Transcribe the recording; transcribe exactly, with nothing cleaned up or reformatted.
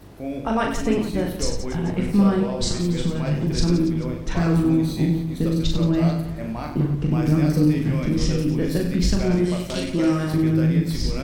I like to think that uh, if my schools were in some town or village somewhere, you know, getting drunk and you see that there'd be someone keeping an eye on them.